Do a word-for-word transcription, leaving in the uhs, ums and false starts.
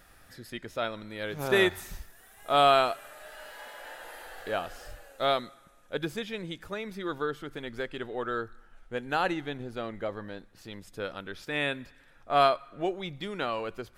who seek asylum in the United States. Uh, yes. Um, a decision he claims he reversed with an executive order that not even his own government seems to understand. Uh, what we do know at this